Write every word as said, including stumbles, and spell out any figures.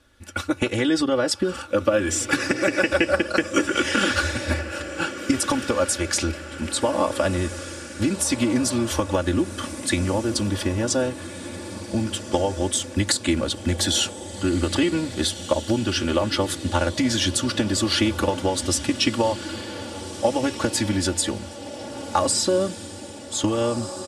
Helles oder Weißbier? Beides. Jetzt kommt der Ortswechsel. Und zwar auf eine winzige Insel vor Guadeloupe. Zehn Jahre wird es ungefähr her sein. Und da hat es nichts gegeben. Also nichts ist übertrieben. Es gab wunderschöne Landschaften, paradiesische Zustände. So schön gerade war es, dass es kitschig war. Aber halt keine Zivilisation. Außer so ein